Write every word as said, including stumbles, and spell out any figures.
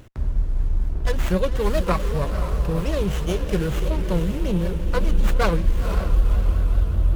Elle se retournait parfois pour vérifier que le fronton lumineux avait disparu.